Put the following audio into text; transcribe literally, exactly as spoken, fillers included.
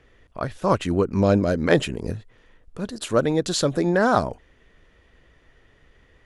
I thought you wouldn't mind my mentioning it, but it's running into something now."